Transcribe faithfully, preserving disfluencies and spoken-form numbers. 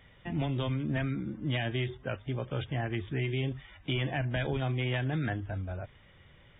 Mondom, nem nyelvész, tehát hivatalos nyelvész lévén, én ebbe olyan mélyen nem mentem bele.